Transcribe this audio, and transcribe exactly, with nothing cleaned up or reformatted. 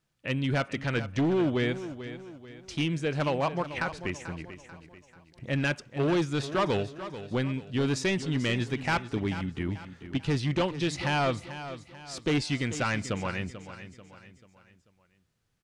And you have to kind of duel with teams that have a lot more cap space than you. And that's always the struggle when you're the Saints and you manage the cap the way you do, because you don't just have space you can sign someone in.